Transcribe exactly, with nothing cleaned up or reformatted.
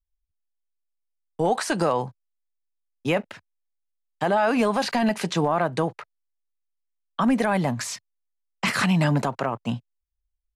Hawkse girl? Jep. Hulle hou heel waarskynlik vir Joara dop. Ami draai links. Ek gaan nie nou met haar praat nie.